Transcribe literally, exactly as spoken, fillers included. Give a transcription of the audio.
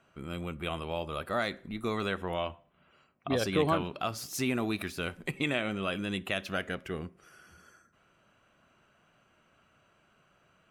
And they went beyond the wall. They're like, all right, you go over there for a while. I'll yeah, see you in a couple, I'll see you in a week or so. You know, and they're like, and then he'd catch back up to him.